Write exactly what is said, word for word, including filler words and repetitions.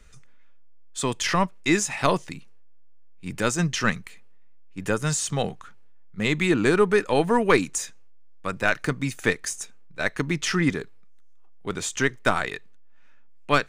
So Trump is healthy. He doesn't drink. He doesn't smoke. Maybe a little bit overweight, but that could be fixed. That could be treated with a strict diet. But